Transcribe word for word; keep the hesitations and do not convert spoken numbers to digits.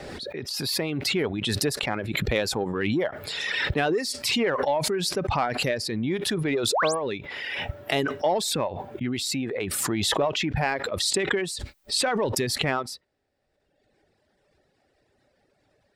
It's the same tier. We just discount if you can pay us over a year. Now, this tier offers the podcast and YouTube videos early, and also you receive a free Squelchy pack of stickers, several discounts,